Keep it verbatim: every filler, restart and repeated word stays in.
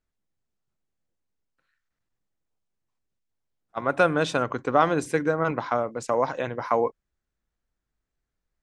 عامة ماشي، انا كنت بعمل ستيك دايما بح... بسوح يعني بحو...